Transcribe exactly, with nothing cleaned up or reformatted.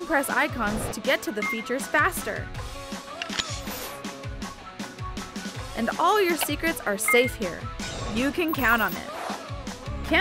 Press icons to get to the features faster. And all your secrets are safe here. You can count on it.